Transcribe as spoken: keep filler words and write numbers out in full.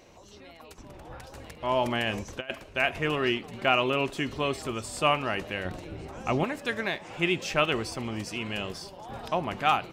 Oh man, that, that Hillary got a little too close to the sun right there. I wonder if they're gonna hit each other with some of these emails. Oh my god.